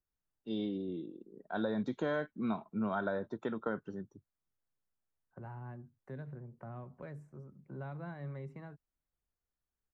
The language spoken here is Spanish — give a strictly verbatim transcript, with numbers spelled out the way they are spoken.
Y a la de Antioquia, no, no, a la de Antioquia nunca me presenté. A la te lo he presentado, pues, la verdad, en medicina.